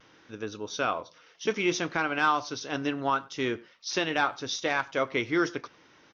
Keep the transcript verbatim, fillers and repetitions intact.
the visible cells. So if you do some kind of analysis and then want to send it out to staff to, okay, here's the